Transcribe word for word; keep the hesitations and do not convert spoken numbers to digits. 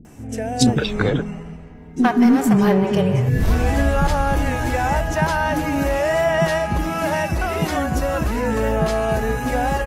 आप है ना संभालने के लिए।